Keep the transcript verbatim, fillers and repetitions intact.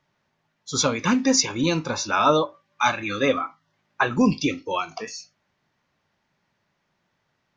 Sus habitantes se habían trasladado a Riodeva algún tiempo antes.